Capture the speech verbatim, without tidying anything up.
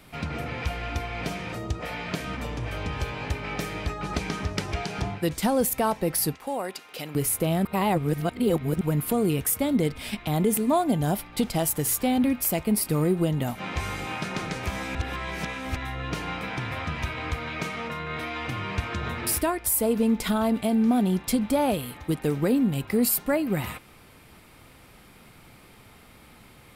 The telescopic support can withstand wood when fully extended and is long enough to test a standard second-story window. Start saving time and money today with the Rainmaker Spray Rack.